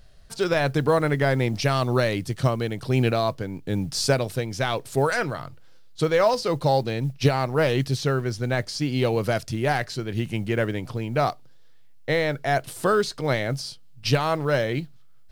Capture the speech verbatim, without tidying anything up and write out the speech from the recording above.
After that, they brought in a guy named John Ray to come in and clean it up and, and settle things out for Enron. So they also called in John Ray to serve as the next C E O of F T X so that he can get everything cleaned up. And at first glance, John Ray